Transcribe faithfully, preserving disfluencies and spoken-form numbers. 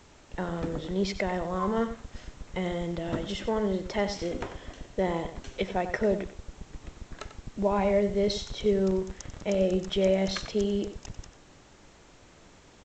Um, it was an Eskai llama, and uh, I just wanted to test it, that if I could wire this to a J S T